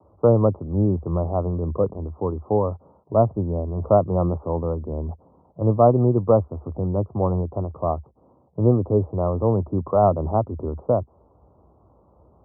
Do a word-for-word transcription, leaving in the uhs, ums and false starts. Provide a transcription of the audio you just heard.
very much amused at my having been put into forty-four, laughed again and clapped me on the shoulder again, and invited me to breakfast with him next morning at ten o'clock, an invitation I was only too proud and happy to accept.